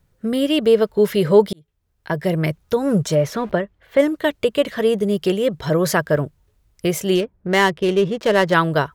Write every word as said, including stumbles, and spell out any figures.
मेरी बेवकूफी होगी अगर मैं तुम जैसों पर फिल्म का टिकट खरीदने के लिए भरोसा करूँ, इसलिए मैं अकेले ही चला जाऊँगा।